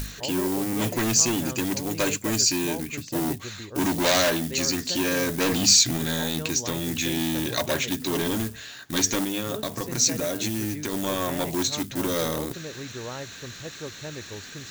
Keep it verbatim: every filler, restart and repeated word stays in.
que eu não conheci ainda, tenho muita vontade de conhecer, do tipo, Uruguai, dizem que é belíssimo, né, em questão de a parte litorânea, mas também a, a própria cidade tem uma, uma boa estrutura